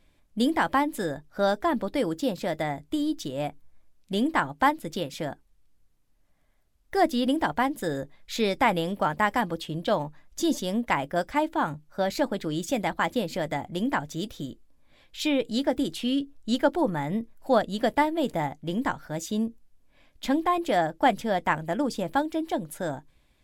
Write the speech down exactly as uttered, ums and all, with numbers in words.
领导班子和干部队伍建设的第一节，领导班子建设。各级领导班子是带领广大干部群众进行改革开放和社会主义现代化建设的领导集体，是一个地区、一个部门或一个单位的领导核心，承担着贯彻党的路线方针政策，